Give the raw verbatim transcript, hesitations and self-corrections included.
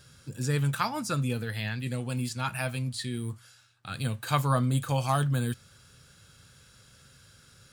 Zaven Collins, on the other hand, you know, when he's not having to, uh, you know, cover a Mecole Hardman or